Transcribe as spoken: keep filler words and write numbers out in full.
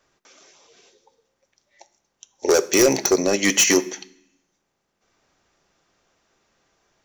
Лапенко на ютьюб.